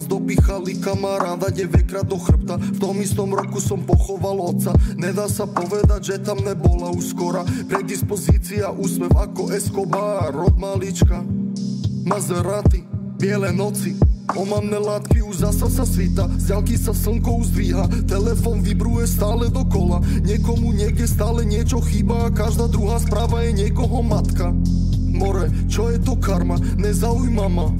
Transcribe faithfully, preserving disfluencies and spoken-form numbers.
Dopichali kamaráda deväťkrát do chrbta. V tom istom roku som pochoval otca. Nedá sa povedať, že tam nebola úskora. Predispozícia, úsmev ako Escobar. Od malička Maserati, biele noci, omamné látky, už zasa sa svita. Z ďalky sa slnko uzdvíha, telefon vibruje stále dokola. Niekomu niekde stále niečo chýba a každá druhá správa je niekoho matka. More, čo je to karma, nezaujíma ma.